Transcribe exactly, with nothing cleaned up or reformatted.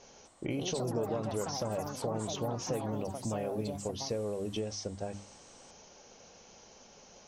Each oligoid underside forms one segment of myelin for several adjacent axes.